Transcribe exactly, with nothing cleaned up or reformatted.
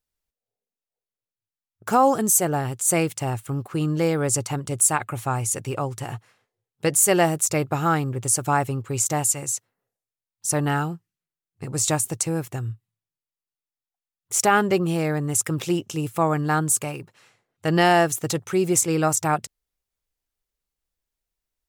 Cole and Scylla had saved her from Queen Lyra's attempted sacrifice at the altar, but Scylla had stayed behind with the surviving priestesses. So now, it was just the two of them. Standing here in this completely foreign landscape, the nerves that had previously lost out